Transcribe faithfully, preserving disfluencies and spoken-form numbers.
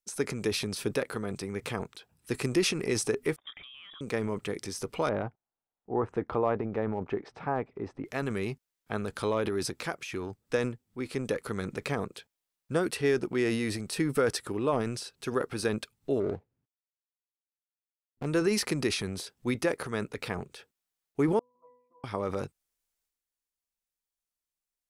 the conditions for decrementing the count. The condition is that if the game object is the player, or if the colliding game object's tag is the enemy, and the collider is a capsule, then we can decrement the count. Note here that we are using two vertical lines to represent or. Under these conditions, we decrement the count. We want, however,